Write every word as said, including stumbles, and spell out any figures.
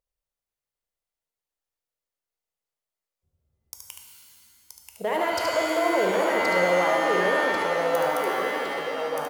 Rana ta ɓullo mai nana ta rawa, mai nana ta rawa.